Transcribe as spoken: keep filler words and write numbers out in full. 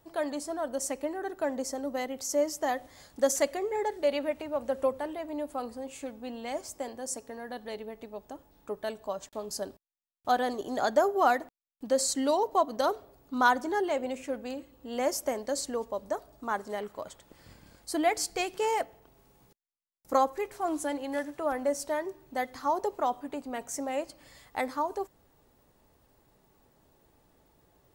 condition or the second order condition where it says that the second order derivative of the total revenue function should be less than the second order derivative of the total cost function, or an, in other word, the slope of the marginal revenue should be less than the slope of the marginal cost. So, let us take a profit function in order to understand that how the profit is maximized and how the